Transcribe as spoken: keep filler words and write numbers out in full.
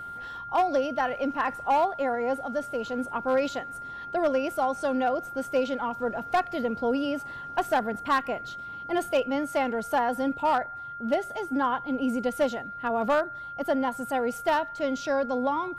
only that it impacts all areas of the station's operations. The release also notes the station offered affected employees a severance package. In a statement, Sanders says, in part, this is not an easy decision. However, it's a necessary step to ensure the long